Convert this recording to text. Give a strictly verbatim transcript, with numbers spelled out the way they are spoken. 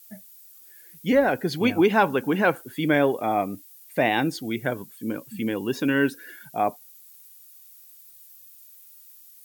Yeah, because we, yeah. we have like we have female um, fans, we have female female listeners. Uh,